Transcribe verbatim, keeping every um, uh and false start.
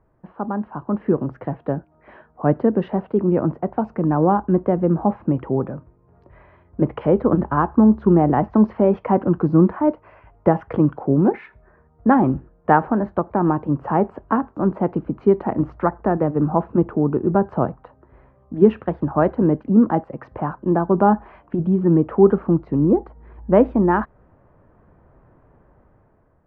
Verband Fach- und Führungskräfte. Heute beschäftigen wir uns etwas genauer mit der Wim Hof Methode. Mit Kälte und Atmung zu mehr Leistungsfähigkeit und Gesundheit? Das klingt komisch? Nein, davon ist Doktor Martin Zeitz, Arzt und zertifizierter Instructor der Wim Hof Methode, überzeugt. Wir sprechen heute mit ihm als Experten darüber, wie diese Methode funktioniert, welche Nachteile